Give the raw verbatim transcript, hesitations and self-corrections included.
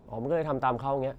อ๋อมันก็เลยทำตามเขาอย่างเงี้ย